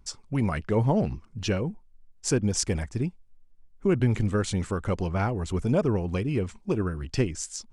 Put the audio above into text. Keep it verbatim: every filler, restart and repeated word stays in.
We might go home, Joe," said Miss Schenectady, who had been conversing for a couple of hours with another old lady of literary tastes.